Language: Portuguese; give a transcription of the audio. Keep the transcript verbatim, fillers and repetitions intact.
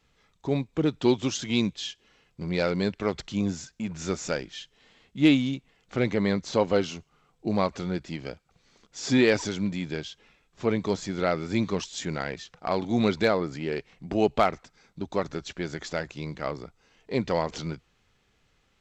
como para todos os seguintes, nomeadamente para o de quinze e dezasseis. E aí, francamente, só vejo uma alternativa. Se essas medidas forem consideradas inconstitucionais, algumas delas e a boa parte do corte da despesa que está aqui em causa, então a alternativa